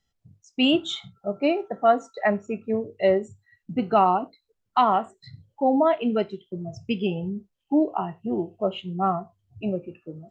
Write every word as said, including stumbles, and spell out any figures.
Speech. Okay, the first M C Q is the guard asked, comma inverted commas begin, who are you? Question mark inverted commas.